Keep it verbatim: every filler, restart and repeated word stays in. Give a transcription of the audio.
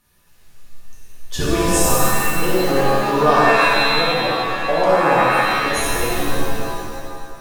Teresa,